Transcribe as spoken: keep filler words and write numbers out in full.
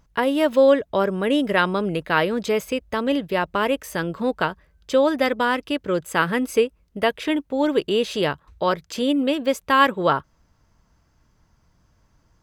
अय्यवोल और मणिग्रामम निकायों जैसे तमिल व्यापारिक संघों का चोल दरबार के प्रोत्साहन से दक्षिण पूर्व एशिया और चीन में विस्तार हुआ।